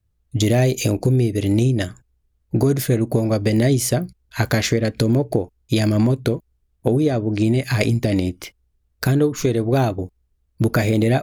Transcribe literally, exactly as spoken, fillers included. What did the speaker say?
Julayi enkumi ibiri niina Godfrey Rukongwa Benaisa akashwera Tomoko Yamamoto ou yabugiine aha intaneti kandi obushwere bwabo bukahendera